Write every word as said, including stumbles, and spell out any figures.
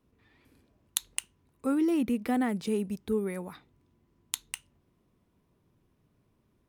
Orílẹ̀-èdè Ghana jẹ́ ibi tó rẹwà.